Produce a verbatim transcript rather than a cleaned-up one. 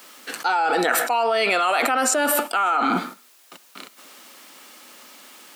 um, and they're falling and all that kind of stuff. Um,